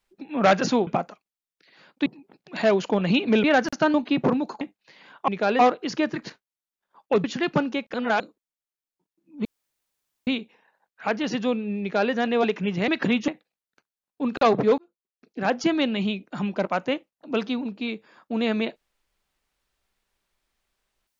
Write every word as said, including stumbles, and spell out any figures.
राजस्व पाता। तो है उसको नहीं मिल रही राजस्थानों की प्रमुख निकाले। और इसके अतिरिक्त और पिछड़ेपन के कारण भी राज्य से जो निकाले जाने वाले खनिज है, खनिज उनका उपयोग राज्य में नहीं हम कर पाते, बल्कि उनकी उन्हें हमें